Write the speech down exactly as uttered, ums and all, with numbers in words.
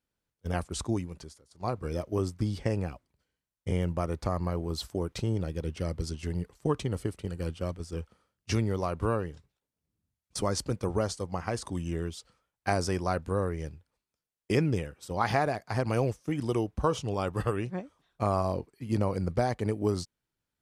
And after school, you went to Stetson Library. That was the hangout. And by the time I was fourteen, I got a job as a junior, fourteen or fifteen, I got a job as a junior librarian. So I spent the rest of my high school years as a librarian in there. So I had I had my own free little personal library, right. uh, you know, in the back. And it was